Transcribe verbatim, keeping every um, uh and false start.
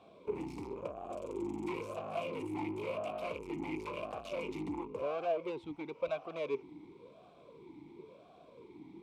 Alright guys, so ke depan aku ni ada